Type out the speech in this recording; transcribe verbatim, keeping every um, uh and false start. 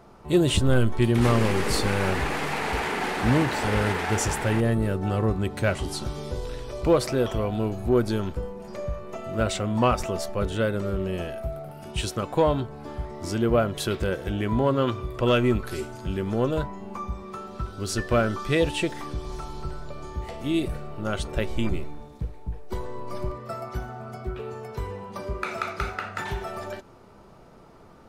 И начинаем перемалывать э, нут э, до состояния однородной кашицы. После этого мы вводим наше масло с поджаренными чесноком, заливаем все это лимоном, половинкой лимона, высыпаем перчик и наш тахини.